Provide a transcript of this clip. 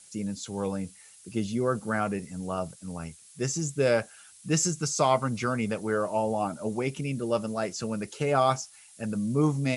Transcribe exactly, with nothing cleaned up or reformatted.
and swirling, because you are grounded in love and light. This is the this is the sovereign journey that we're all on, awakening to love and light. So when the chaos and the movement